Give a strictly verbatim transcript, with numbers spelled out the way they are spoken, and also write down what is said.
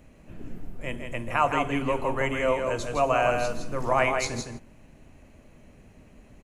and, and how they do local radio, as well as the rights and